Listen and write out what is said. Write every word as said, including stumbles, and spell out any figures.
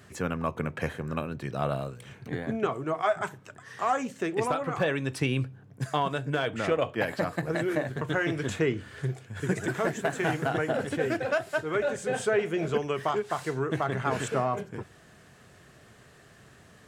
And I'm not going to pick them. They're not going to do that, are they? Yeah. No, no. I, I, I think. Well, Is that wanna, preparing the team? Oh, no, no, no, shut up. Yeah, exactly. Preparing the tea. To coach the team and make the tea. They're making some savings on the back back of back of house staff.